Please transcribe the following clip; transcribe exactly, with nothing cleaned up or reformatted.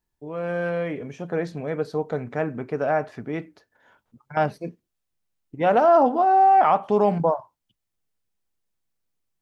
ومش فاكر اسمه ايه، بس هو كان كلب كده قاعد في بيت معاه ست. يا لهوي على الطرمبة.